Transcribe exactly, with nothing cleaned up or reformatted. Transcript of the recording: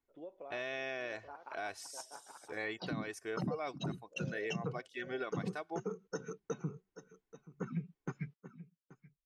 tua placa. É, é, é, então, é isso que eu ia falar. O que tá faltando aí é uma plaquinha melhor, mas tá bom.